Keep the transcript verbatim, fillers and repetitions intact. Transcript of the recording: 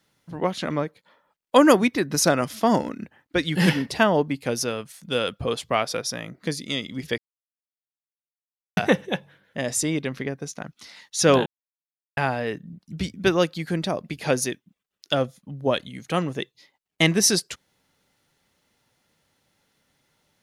watching, I'm like, oh no, we did this on a phone, but you couldn't tell because of the post processing because you know, we fixed. Uh, yeah, see, you didn't forget this time. So, uh, be, but like you couldn't tell because it of what you've done with it, and this is. T-